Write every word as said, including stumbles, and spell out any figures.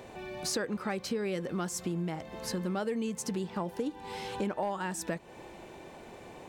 certain criteria that must be met. So the mother needs to be healthy in all aspects